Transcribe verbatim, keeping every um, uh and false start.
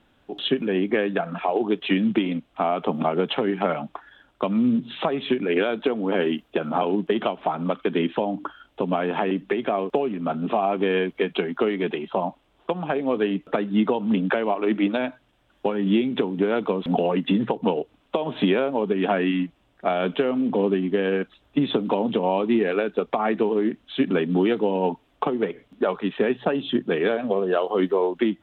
雪梨嘅人口嘅轉變啊，同埋個趨向。咁西雪梨咧將會係人口比較繁密嘅地方，同埋係比較多元文化嘅嘅聚居嘅地方。咁喺我哋第二個五年計劃裏邊咧，我哋已經做咗一個外展服務。當時咧，我哋係誒將我哋嘅資訊講座啲嘢咧，就帶到去雪梨每一個區域，尤其是喺西雪梨咧，我哋有去到啲